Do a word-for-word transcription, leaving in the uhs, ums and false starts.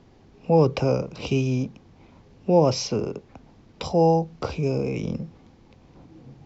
沃特希沃斯托克因。